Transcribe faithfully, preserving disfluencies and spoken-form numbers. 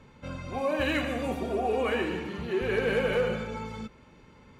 为吾悔别。